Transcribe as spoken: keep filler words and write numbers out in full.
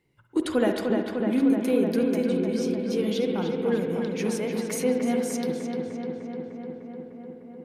Outre la troupe, l'unité est dotée d'une musique dirigée par le Polonais Józef Czerniawski.